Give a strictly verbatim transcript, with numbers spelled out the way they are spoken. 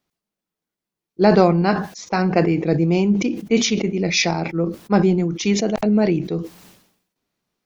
La donna, stanca dei tradimenti, decide di lasciarlo, ma viene uccisa dal marito.